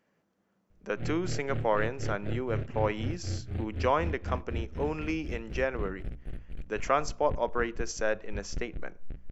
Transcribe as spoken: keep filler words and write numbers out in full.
The two Singaporeans are new employees who joined the company only in January, the transport operator said in a statement.